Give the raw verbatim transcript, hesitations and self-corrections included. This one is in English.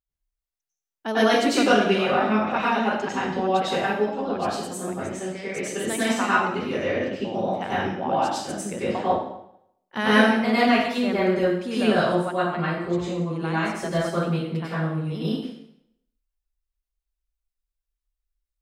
I like to check on video. I have I haven't had the time to watch it. I will probably watch it at some point 'cause I'm curious, but it's nice to have a video there that people can watch. That's a good help. Um, and then I give them the pillar of what my coaching will be like. So that's what makes me kind of unique.